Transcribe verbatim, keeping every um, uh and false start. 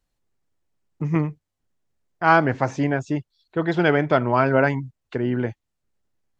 Ujú. Ah, me fascina, sí. Creo que es un evento anual, ¿verdad? Increíble.